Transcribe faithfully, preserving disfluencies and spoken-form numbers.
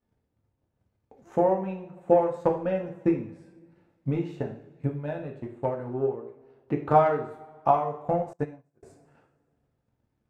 forming for so many things. Mission, humanity for the world. The cars, our consciences,